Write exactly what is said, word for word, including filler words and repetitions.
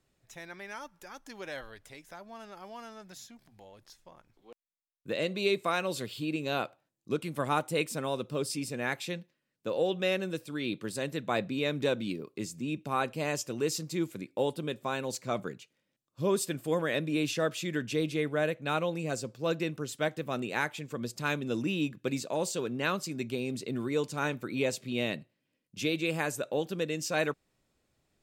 ten. I mean, I'll I'll do whatever it takes. I want I want another Super Bowl. It's fun. The N B A Finals are heating up. Looking for hot takes on all the postseason action? The Old Man and the Three, presented by B M W, is the podcast to listen to for the ultimate finals coverage. Host and former N B A sharpshooter J J Redick not only has a plugged-in perspective on the action from his time in the league, but he's also announcing the games in real time for E S P N. J J has the ultimate insider